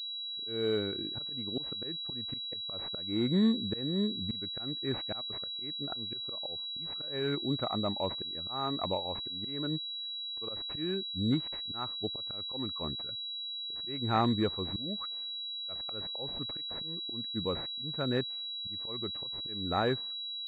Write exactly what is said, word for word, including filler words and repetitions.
äh, hatte die große Weltpolitik etwas dagegen, denn, wie bekannt ist, gab es Raketenangriffe auf Israel, unter anderem aus dem Iran, aber auch aus dem Jemen, sodass Till nicht nach Wuppertal kommen konnte. Deswegen haben wir versucht, das alles auszutricksen und übers Internet die Folge trotzdem live